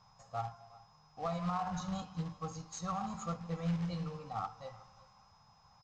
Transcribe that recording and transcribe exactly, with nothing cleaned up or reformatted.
o ai margini in posizioni fortemente illuminate.